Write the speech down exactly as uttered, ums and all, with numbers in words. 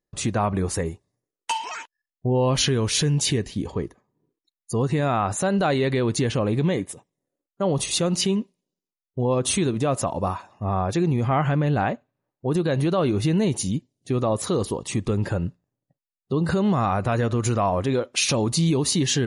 去 W C。 我是有深切体会的。昨天啊，三大爷给我介绍了一个妹子，让我去相亲。我去的比较早吧，啊，这个女孩还没来，我就感觉到有些内急，就到厕所去蹲坑。蹲坑嘛，大家都知道，这个手机游戏是